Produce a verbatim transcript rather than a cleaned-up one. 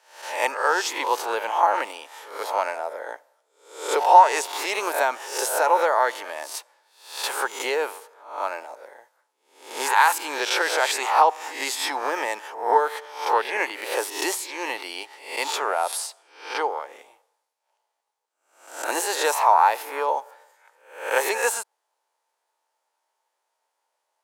and urge people to live in harmony with one another. So Paul is pleading with them to settle their argument, to forgive one another. He's asking the church to actually help these two women work toward unity, because disunity interrupts joy. And this is just how I feel. I think this is